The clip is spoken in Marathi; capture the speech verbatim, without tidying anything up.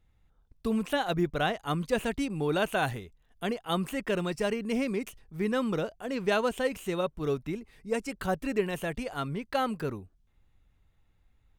तुमचा अभिप्राय आमच्यासाठी मोलाचा आहे आणि आमचे कर्मचारी नेहमीच विनम्र आणि व्यावसायिक सेवा पुरवतील याची खात्री देण्यासाठी आम्ही काम करू.